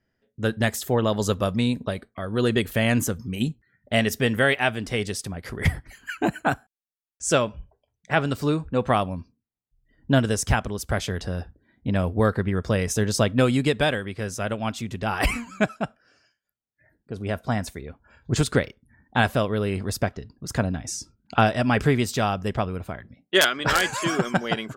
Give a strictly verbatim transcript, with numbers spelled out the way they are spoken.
the next four levels above me like are really big fans of me, and it's been very advantageous to my career. So having the flu, no problem. None of this capitalist pressure to, you know, work or be replaced. They're just like, no, you get better because I don't want you to die because we have plans for you, which was great. And I felt really respected. It was kind of nice. Uh, at my previous job, they probably would have fired me. Yeah, I mean, I too am waiting for